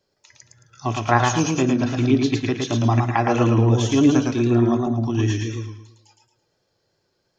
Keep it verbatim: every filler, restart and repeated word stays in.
Els traços ben definits i fets amb marcades ondulacions equilibren la composició.